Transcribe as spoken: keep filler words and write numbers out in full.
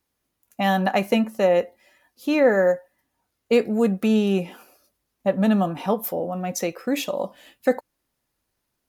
And I think that here it would be, at minimum, helpful, one might say crucial, for